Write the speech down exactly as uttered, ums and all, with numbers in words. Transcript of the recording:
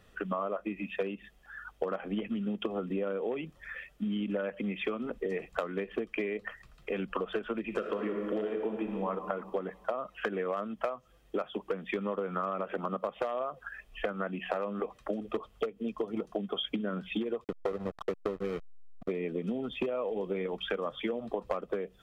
firmado a las dieciséis horas diez minutos del día de hoy, y la definición eh, establece que el proceso licitatorio puede continuar tal cual está. Se levanta la suspensión ordenada la semana pasada, se analizaron los puntos técnicos y los puntos financieros que fueron objeto de, de denuncia o de observación por parte